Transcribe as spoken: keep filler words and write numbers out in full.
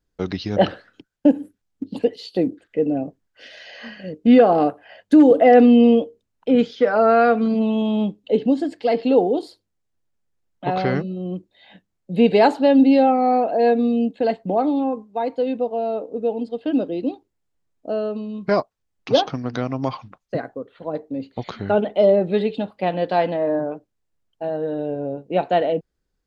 Gehirn. Stimmt, genau. Ja, du, ähm, ich, ähm, ich muss jetzt gleich los. Okay. Ähm, Wie wär's, wenn wir ähm, vielleicht morgen weiter über, über unsere Filme reden? Ähm, Ja, das ja, können wir gerne machen. sehr gut, freut mich. Okay. Dann äh, würde ich noch gerne deine, äh, ja, deine